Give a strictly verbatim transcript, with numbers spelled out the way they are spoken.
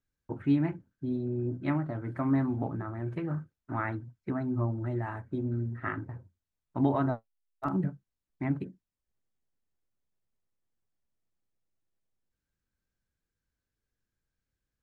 Bộ phim ấy thì em có thể recommend một bộ nào mà em thích không, ngoài siêu anh hùng hay là phim Hàn ra, có bộ nào đó cũng được em thích.